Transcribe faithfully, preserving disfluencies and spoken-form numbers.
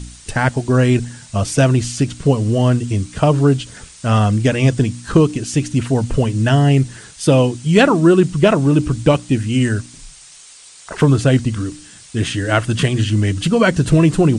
tackle grade, uh, seventy-six point one in coverage. Um, you got Anthony Cook at sixty-four point nine. So you had a really got a really productive year from the safety group this year after the changes you made. But you go back to twenty twenty-one.